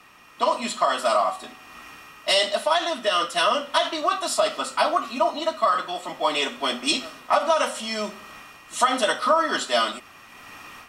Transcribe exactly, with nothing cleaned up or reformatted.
don't use cars that often. And if I lived downtown, I'd be with the cyclist. I would. You don't need a car to go from point A to point B. I've got a few friends that are couriers down here.